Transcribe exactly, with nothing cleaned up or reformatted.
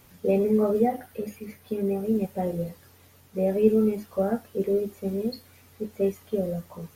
Lehenengo biak ez zizkion egin epaileak, begirunezkoak iruditzen ez zitzaizkiolako.